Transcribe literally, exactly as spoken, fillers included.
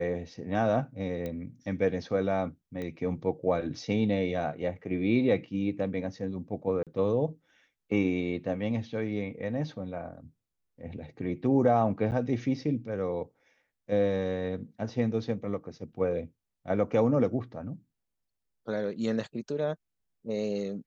Pues nada, em, en Venezuela me dediqué un poco al cine y a, y a escribir y aquí también haciendo un poco de todo. Y también estoy en, en eso, en la, en la escritura, aunque es difícil, pero eh, haciendo siempre lo que se puede, a lo que a uno le gusta, ¿no? Claro, y en la escritura, eh,